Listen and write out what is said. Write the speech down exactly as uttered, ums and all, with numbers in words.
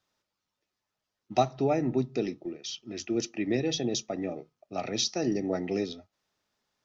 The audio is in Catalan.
Va actuar en vuit pel·lícules, les dues primeres en espanyol, la resta en llengua anglesa.